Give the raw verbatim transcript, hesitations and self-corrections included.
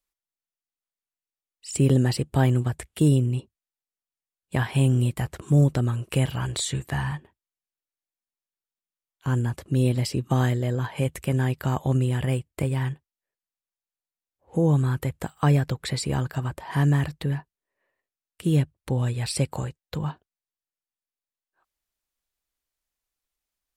Silmäsi painuvat kiinni ja hengität muutaman kerran syvään. Annat mielesi vaellella hetken aikaa omia reittejään. Huomaat, että ajatuksesi alkavat hämärtyä, kieppua ja sekoittua.